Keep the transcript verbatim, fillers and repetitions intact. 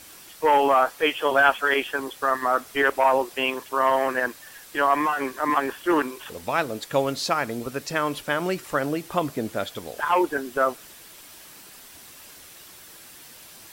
full uh, facial lacerations from uh, beer bottles being thrown, and you know, among among students. The violence coinciding with the town's family-friendly pumpkin festival. Thousands of